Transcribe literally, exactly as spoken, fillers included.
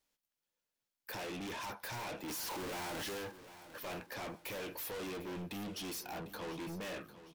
Kaj li hakadis kuraĝe, kvankam kelkfoje vundiĝis ankaŭ li mem.